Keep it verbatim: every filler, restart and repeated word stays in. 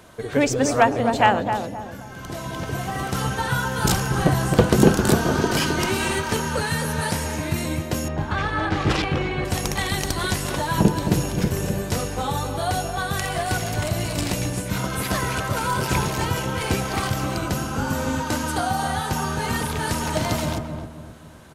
The Christmas Rapping Challenge.